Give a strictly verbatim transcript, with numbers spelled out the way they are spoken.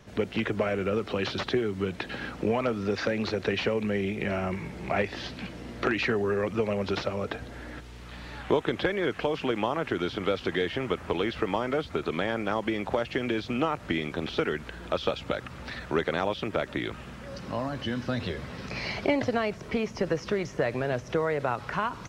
But you could buy it at other places too. But one of the things that they showed me, um, I'm pretty sure we're the only ones that sell it. We'll continue to closely monitor this investigation, but police remind us that the man now being questioned is not being considered a suspect. Rick and Allison, back to you. All right, Jim, thank you. In tonight's Peace to the Street segment, a story about cops